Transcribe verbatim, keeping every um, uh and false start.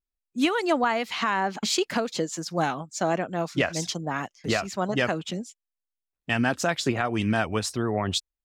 You and your wife have, she coaches as well. So I don't know if we yes. mentioned that, but yep. she's one of the yep. coaches. And that's actually how we met, was through Orange